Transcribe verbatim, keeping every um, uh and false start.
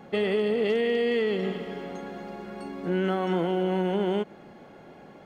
नमो